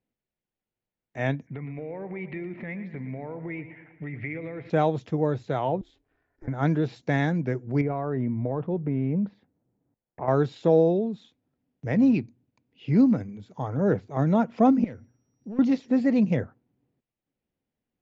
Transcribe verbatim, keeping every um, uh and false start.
And the more we do things, the more we reveal ourselves to ourselves and understand that we are immortal beings. Our souls, many humans on Earth, are not from here. We're just visiting here.